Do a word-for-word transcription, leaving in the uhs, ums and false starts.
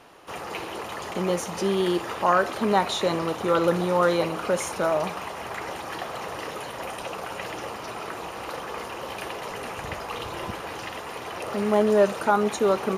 in this deep heart connection with your Lemurian crystal. And when you have come to a complete